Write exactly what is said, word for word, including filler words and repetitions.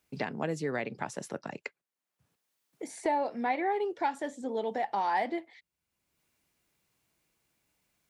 done? What does your writing process look like? So my writing process is a little bit odd.